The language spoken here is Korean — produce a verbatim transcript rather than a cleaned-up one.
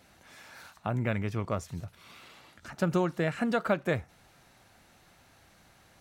안 가는 게 좋을 것 같습니다. 한참 더울 때, 한적할 때